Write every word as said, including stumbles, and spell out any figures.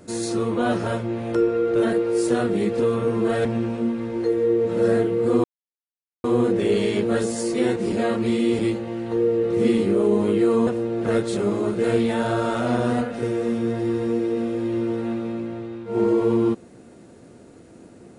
सुवः तत्सवितुर्वरेण्यं भर्गो देवस्य धीमहि धियो यो प्रचोदयात्।